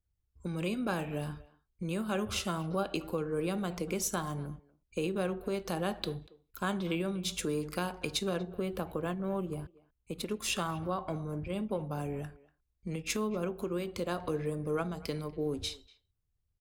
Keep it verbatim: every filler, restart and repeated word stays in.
Omurembarara niyo harikushangwa ikorero ry'amate g'esaano ei barikweta Rato kandi riri omu kicweka eki barikweta Koranorya ekirikushangwa omu rurembo mbarara nikyo barikurwetera orurembo rw'amate n'obwoki.